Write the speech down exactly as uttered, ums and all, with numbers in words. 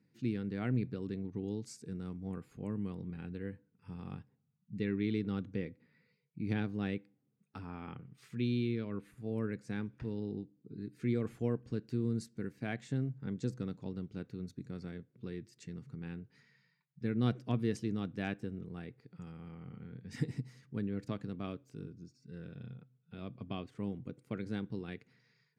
on the army building rules in a more formal manner, uh, they're really not big. You have like uh, three or four example, three or four platoons per faction. I'm just going to call them platoons because I played Chain of Command. They're not, obviously not that in like, uh, when you're talking about, uh, uh, about Rome. But for example, like